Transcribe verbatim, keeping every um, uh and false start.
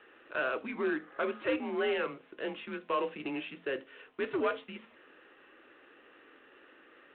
uh, we were, I was tagging lambs, and she was bottle feeding, and she said, we have to watch these